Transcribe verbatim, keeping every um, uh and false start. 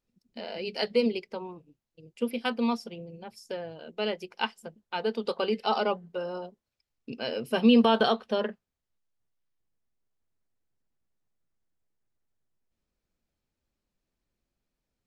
آه، يتقدم لك. طب تشوفي حد مصري من نفس بلدك احسن، عادات وتقاليد اقرب، آه، آه، فاهمين بعض اكتر.